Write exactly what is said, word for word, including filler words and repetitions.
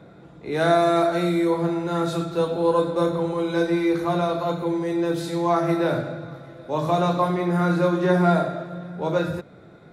يا أيها الناس اتقوا ربكم الذي خلقكم من نفس واحدة وخلق منها زوجها وبث